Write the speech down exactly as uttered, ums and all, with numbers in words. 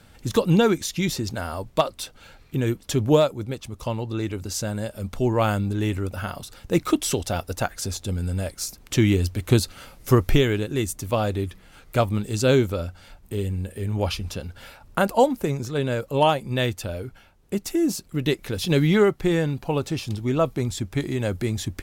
He's got no excuses now but, you know, to work with Mitch McConnell, the leader of the Senate, and Paul Ryan, the leader of the House. They could sort out the tax system in the next two years because, for a period at least, divided government is over in in Washington. And on things, you know, like NATO, it is ridiculous. You know, European politicians, we love being superior, you know, being superior.